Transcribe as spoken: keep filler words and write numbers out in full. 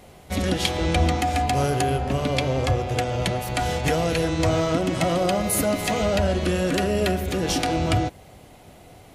یار من هم سفر گرفت عشق من.